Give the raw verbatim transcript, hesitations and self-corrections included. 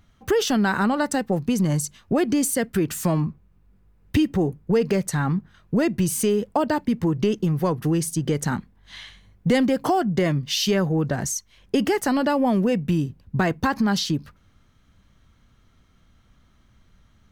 Operation na another type of business where they separate from people wey get am, wey be say other people they involved wey still get am. Them they call them shareholders. E get another one wey be by partnership.